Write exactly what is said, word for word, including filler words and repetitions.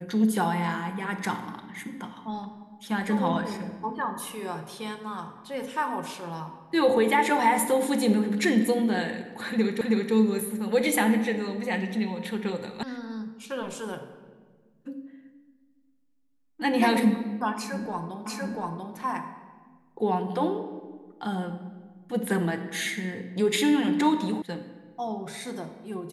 猪脚呀、鸭掌啊什么的。嗯，天啊，真的好好吃！好想去啊！天呐，这也太好吃了。对，我回家之后还搜附近有没有什么正宗的柳州柳州螺蛳粉，我只想吃正宗的，我不想吃这里我臭臭的了。嗯，是的，是的。那你那你喜还有什么欢吃广东吃广东菜？广东？呃，不怎么吃，有吃那种粥底粉。哦，是的，有